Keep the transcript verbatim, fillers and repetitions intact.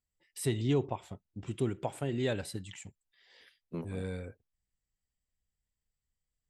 c'est lié au parfum. Ou plutôt, le parfum est lié à la séduction. Mhm. Euh,